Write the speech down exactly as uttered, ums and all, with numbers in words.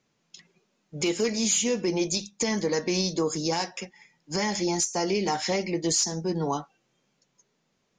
Des religieux bénédictins de l'abbaye d'Aurillac vinrent y installer la règle de saint Benoît.